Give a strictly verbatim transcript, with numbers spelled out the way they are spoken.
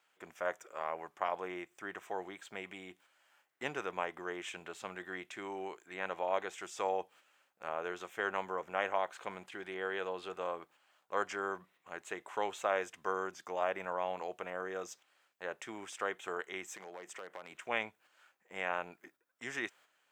In fact, uh, we're probably three to four weeks maybe into the migration to some degree to the end of August or so. Uh, there's a fair number of nighthawks coming through the area. Those are the larger, I'd say, crow-sized birds gliding around open areas. They had two stripes or a single white stripe on each wing. And usually